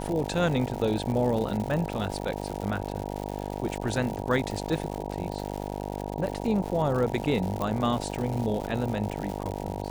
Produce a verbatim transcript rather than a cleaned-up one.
before turning to those moral and mental aspects of the matter which present the greatest difficulties, let the inquirer begin by mastering more elementary problems.